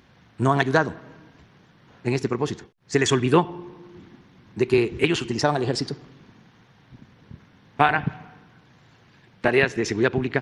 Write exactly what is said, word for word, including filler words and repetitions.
no han ayudado en este propósito. Se les olvidó de que ellos utilizaban al ejército para tareas de seguridad pública